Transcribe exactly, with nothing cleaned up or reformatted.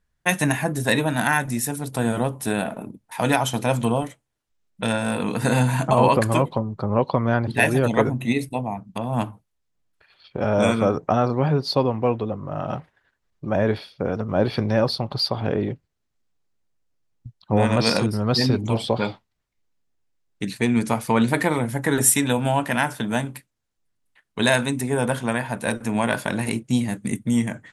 سمعت ان حد تقريبا قاعد يسافر طيارات آه، حوالي عشرة آلاف دولار آه، اه او كان اكتر. رقم كان رقم يعني ساعتها فظيع كان كده. رقم كبير طبعا، اه. ف- لا لا. فانا الواحد اتصدم برضه لما لما عرف لما عرف ان هي اصلا قصة حقيقية. هو لا لا لا، ممثل بس ممثل الفيلم الدور تحفة. صح. الفيلم تحفة. واللي فاكر فاكر السين اللي هو هو كان قاعد في البنك، ولقى بنت كده داخلة رايحة تقدم ورق، فقال لها اتنيها اتنيها.